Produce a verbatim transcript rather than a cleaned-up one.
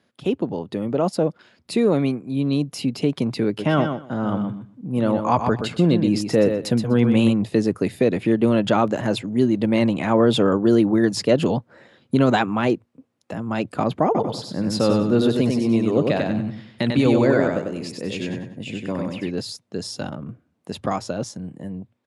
capable of doing, but also, too, I mean, you need to take into account, um, you know, opportunities to, to remain physically fit. If you're doing a job that has really demanding hours or a really weird schedule, you know, that might that might cause problems. And, and so, so those are things that you need to look at and, and be aware of, at least, as you're as you're going through this this um this process and and